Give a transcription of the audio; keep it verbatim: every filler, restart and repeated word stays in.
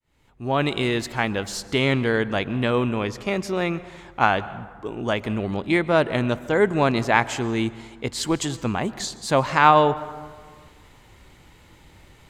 One is kind of standard, like no noise canceling, uh, like a normal earbud. And the third one is actually, it switches the mics. So how